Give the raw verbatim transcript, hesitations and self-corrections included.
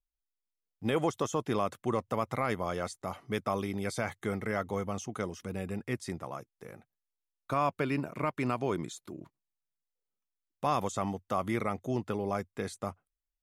Neuvostosotilaat pudottavat raivaajasta metalliin ja sähköön reagoivan sukellusveneiden etsintälaitteen. Kaapelin rapina voimistuu. Paavo sammuttaa virran kuuntelulaitteesta,